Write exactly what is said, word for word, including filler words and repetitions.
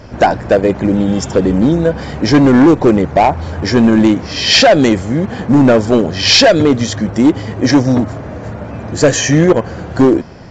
contact avec le ministre des Mines, je ne le connais pas, je ne l'ai jamais vu, nous n'avons jamais discuté, je vous assure que